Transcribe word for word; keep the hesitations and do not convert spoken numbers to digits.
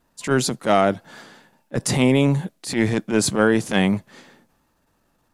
of God attaining to this very thing,